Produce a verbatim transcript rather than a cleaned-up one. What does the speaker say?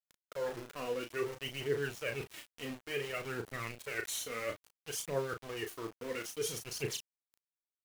college over the years and in many other contexts, uh, historically, for what is, this is the sixth